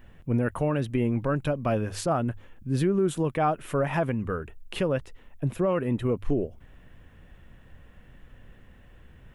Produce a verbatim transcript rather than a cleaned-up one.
When their corn is being burnt up by the sun, the Zulus look out for a heaven bird, kill it, and throw it into a pool.